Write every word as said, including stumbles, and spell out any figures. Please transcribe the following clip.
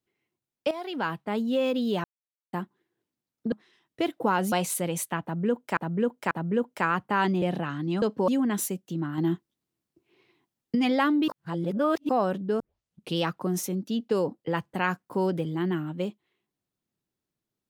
È arrivata ieri a per quasi essere stata bloccata, bloccata, bloccata nell'Erraneo dopo di una settimana. Nell'ambito dell'accordo che ha consentito l'attracco della nave,